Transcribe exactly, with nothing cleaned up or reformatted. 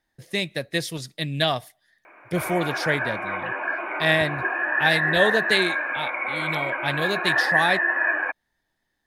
think that this was enough before the trade deadline. And I know that they, uh, you know, I know that they tried